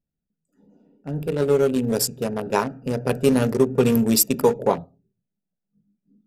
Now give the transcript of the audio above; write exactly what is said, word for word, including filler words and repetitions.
Anche la loro lingua si chiama Ga e appartiene al gruppo linguistico Kwa.